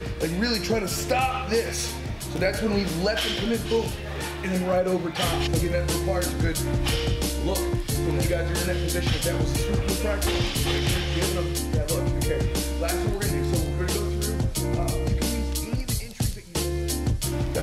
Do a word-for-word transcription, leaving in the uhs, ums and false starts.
like really trying to stop this. So that's when we let them come in, boom, and then right over top. So again, that requires a good look. So when you guys are in that position, if that was super practice, give them that look. Okay, last one we're gonna do. So we're gonna go through. Uh, you can use any of the entries that you.